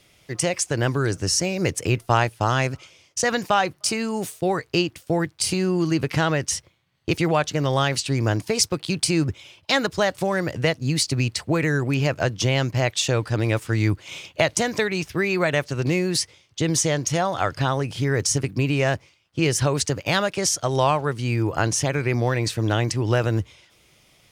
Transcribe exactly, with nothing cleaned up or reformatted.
Or text, the number is the same. It's eight five five, seven five two, four eight four two. Leave a comment if you're watching on the live stream on Facebook, YouTube, and the platform that used to be Twitter. We have a jam-packed show coming up for you at ten thirty-three, right after the news. Jim Santel, our colleague here at Civic Media, he is host of Amicus, a law review on Saturday mornings from nine to eleven.